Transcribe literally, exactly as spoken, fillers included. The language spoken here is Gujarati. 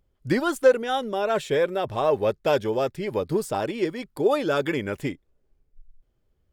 દિવસ દરમિયાન મારા શેરના ભાવ વધતા જોવાથી વધુ સારી એવી કોઈ લાગણી નથી.